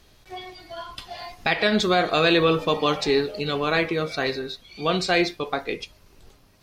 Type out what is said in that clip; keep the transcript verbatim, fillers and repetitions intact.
Patterns were available for purchase in a variety of sizes, one size per package.